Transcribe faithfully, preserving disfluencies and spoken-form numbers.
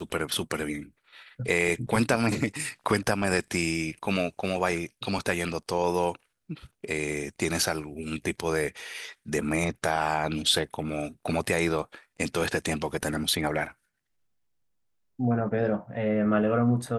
Súper, súper bien. Eh, cuéntame, cuéntame de ti, cómo, cómo va, y- cómo está yendo todo. Eh, ¿tienes algún tipo de, de meta? No sé, cómo, cómo te ha ido en todo este tiempo que tenemos sin hablar. Bueno, Pedro, eh, me alegro mucho